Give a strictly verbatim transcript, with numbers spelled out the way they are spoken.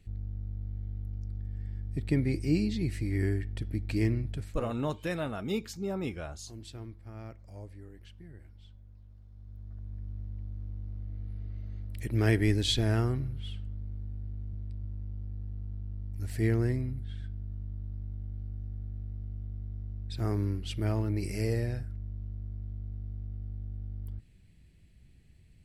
It can be easy for you to begin to Però no tenen amics ni amigues. On some part of your experience. It may be the sounds, the feelings, some smell in the air,